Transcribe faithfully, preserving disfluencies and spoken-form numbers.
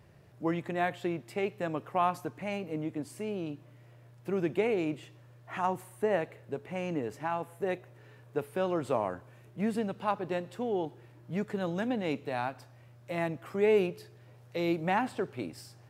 where you can actually take them across the paint and you can see through the gauge how thick the paint is, how thick the fillers are. Using the Pop A Dent tool, you can eliminate that and create a masterpiece.